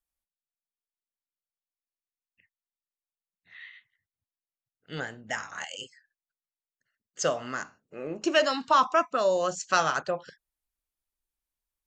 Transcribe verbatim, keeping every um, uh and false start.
Ma dai, insomma, mm, ti vedo un po' proprio sfavato.